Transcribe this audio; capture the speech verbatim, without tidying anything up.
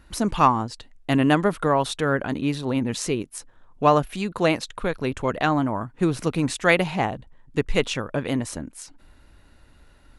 Thompson paused, and a number of girls stirred uneasily in their seats, while a few glanced quickly toward Eleanor, who was looking straight ahead, the picture of innocence.